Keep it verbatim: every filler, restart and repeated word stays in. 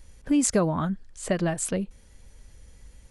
"Please go on," said Leslie.